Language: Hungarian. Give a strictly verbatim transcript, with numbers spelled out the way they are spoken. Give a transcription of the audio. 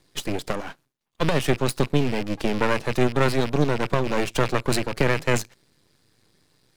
és írt alá. A belső posztok mindegyikén bevethető, Brazil Bruna de Paula is csatlakozik a kerethez,